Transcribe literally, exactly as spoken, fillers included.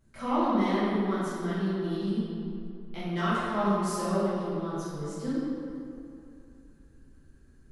Call a man who wants money needy, and not call him so when he wants wisdom?